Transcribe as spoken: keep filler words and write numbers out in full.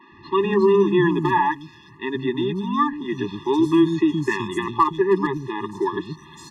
Plenty of room here in the back, and if you need more, you just fold those seats down. You gotta pop the headrest out, of course.